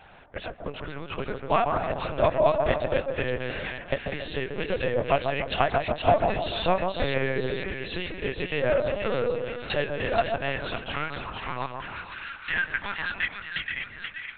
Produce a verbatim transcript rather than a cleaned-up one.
Altså, undskyld udtrykket, rører han nok op, at, at, at, at hvis Britt faktisk ikke trækker sig trækker, så øh, se det der tal, altså, som